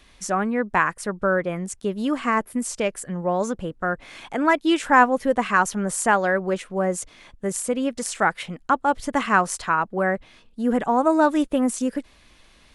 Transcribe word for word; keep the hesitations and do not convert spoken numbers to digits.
on your backs or burdens, give you hats and sticks and rolls of paper, and let you travel through the house from the cellar, which was the city of destruction, up up to the housetop, where you had all the lovely things you could